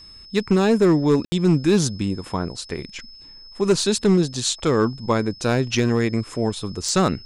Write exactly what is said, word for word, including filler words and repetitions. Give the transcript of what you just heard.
Yet neither will even this be the final stage, for the system is disturbed by the tide-generating force of the Sun,